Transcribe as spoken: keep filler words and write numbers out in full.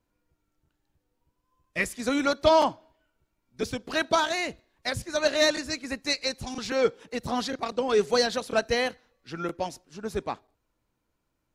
Est-ce qu'ils ont eu le temps de se préparer? Est-ce qu'ils avaient réalisé qu'ils étaient étrangers, étrangers pardon, et voyageurs sur la terre? Je ne le pense, je ne sais pas.